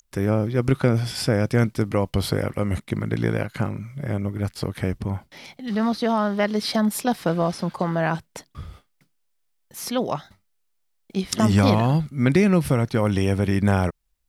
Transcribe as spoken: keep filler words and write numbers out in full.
lite. Jag, jag brukar säga att jag inte är bra på så jävla mycket, men det lilla jag kan är jag nog rätt så okej på. Du måste ju ha en väldigt känsla för vad som kommer att slå i framtiden. Ja, men det är nog för att jag lever i när